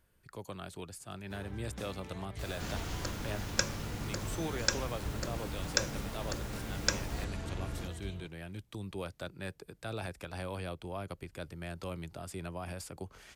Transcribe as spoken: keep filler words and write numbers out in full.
kokonaisuudessaan, niin näiden miesten osalta mä ajattelen, että meidän niin kuin suuri ja tulevaisuuden tavoite on se, että me tavoitettaisiin nämä miehet ennen kuin se lapsi on syntynyt. Ja nyt tuntuu, että ne, tällä hetkellä he ohjautuu aika pitkälti meidän toimintaan siinä vaiheessa, kun